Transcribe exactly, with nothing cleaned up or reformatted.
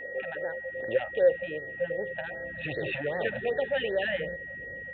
te mata. Ya. Quiero decir, nos gusta. Sí, sí, sí. No. Son casualidades.